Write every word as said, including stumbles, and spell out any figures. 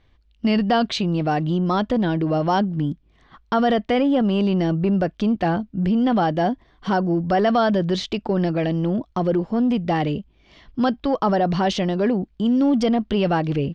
ನಿರ್ದಾಕ್ಷಿಣ್ಯವಾಗಿ ಮಾತನಾಡುವ ವಾಗ್ಮಿ, ಅವರ ತೆರೆಯ ಮೇಲಿನ ಬಿಂಬಕ್ಕಿಂತ ಭಿನ್ನವಾದ ಹಾಗೂ ಬಲವಾದ ದೃಷ್ಟಿಕೋನಗಳನ್ನು ಅವರು ಹೊಂದಿದ್ದಾರೆ ಮತ್ತು ಅವರ ಭಾಷಣಗಳು ಇನ್ನೂ ಜನಪ್ರಿಯವಾಗಿವೆ.